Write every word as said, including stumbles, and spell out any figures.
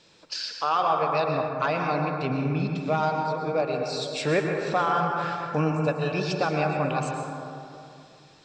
Aber wir werden noch einmal mit dem Mietwagen so über den Strip fahren und uns das Lichtermeer von Las